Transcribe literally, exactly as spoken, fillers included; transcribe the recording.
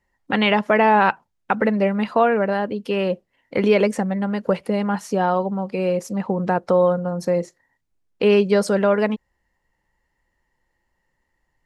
maneras para aprender mejor, ¿verdad? Y que el día del examen no me cueste demasiado, como que se me junta todo. Entonces, eh, yo suelo organizar